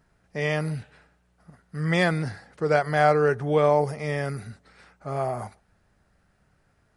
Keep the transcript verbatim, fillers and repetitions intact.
and men, for that matter, dwell in uh,